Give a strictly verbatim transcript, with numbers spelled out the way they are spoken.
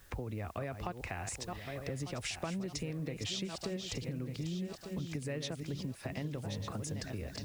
Podia, euer Podcast, der sich auf spannende Themen der Geschichte, Technologie und gesellschaftlichen Veränderungen konzentriert.